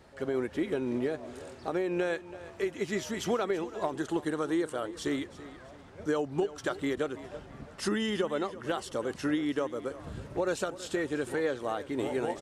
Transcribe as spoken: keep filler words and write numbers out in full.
community, and yeah, I mean, uh, it, it is, it's what I mean, I'm just looking over there, Frank, see the old muckstack here, doesn't it? Treed over, not grassed over, treed over, but what a sad state of affairs like, innit, you know.